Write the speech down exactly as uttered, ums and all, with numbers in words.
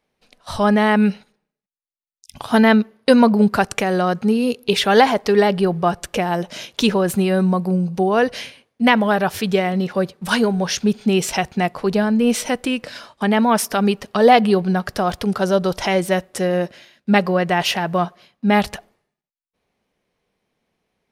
hanem, hanem önmagunkat kell adni, és a lehető legjobbat kell kihozni önmagunkból, nem arra figyelni, hogy vajon most mit nézhetnek, hogyan nézhetik, hanem azt, amit a legjobbnak tartunk az adott helyzet megoldásába. Mert